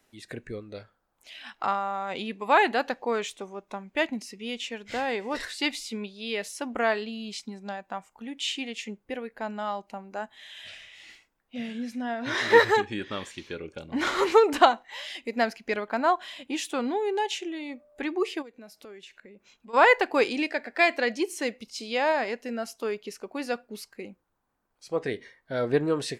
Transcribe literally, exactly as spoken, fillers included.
И Скорпион, да. А, и бывает, да, такое, что вот там пятница вечер, да, и вот все в семье собрались, не знаю, там включили что-нибудь, Первый канал, там, да, я не знаю. Вьетнамский Первый канал. Ну да, вьетнамский Первый канал. И что, ну и начали прибухивать настоечкой. Бывает такое? Или какая традиция питья этой настойки? С какой закуской? Смотри, вернемся